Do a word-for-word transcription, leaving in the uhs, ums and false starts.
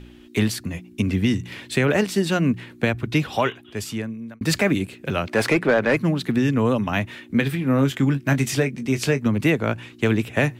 elskende individ. Så jeg vil altid sådan være på det hold, der siger, det skal vi ikke, eller der skal ikke være, der er ikke nogen, der skal vide noget om mig, men det er fordi, du har noget at skjule. Nej, det er slet ikke, det er slet ikke noget med det at gøre. Jeg vil ikke have